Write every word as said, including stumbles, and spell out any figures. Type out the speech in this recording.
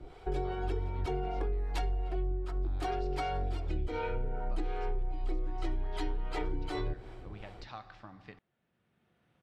But we had Tuck from Fit